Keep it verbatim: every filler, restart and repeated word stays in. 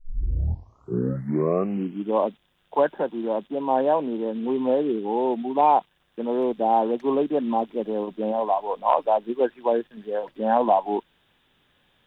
နေပြီးတော့ကွက်ထွက်ပြီးတော့ပြင်မာရောက်နေတဲ့ငွေမဲတွေကိုမူလကျွန်တော်တို့ဒါ regulated market တွေကိုပြန်ရောက်လာဖို့เนาะဒါဈေးကွက်စီးပွားရေးစင်ကြယ်ကိုပြန်ရောက်လာဖို့